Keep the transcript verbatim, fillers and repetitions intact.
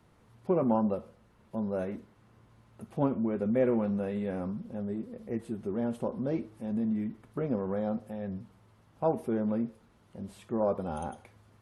put them on the on the the point where the metal and the um, and the edge of the round slot meet, and then you bring them around and hold firmly and scribe an arc.